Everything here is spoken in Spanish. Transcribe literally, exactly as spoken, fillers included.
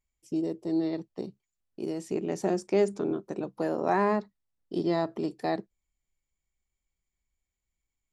y detenerte y decirle, ¿sabes qué? Esto no te lo puedo dar, y ya aplicar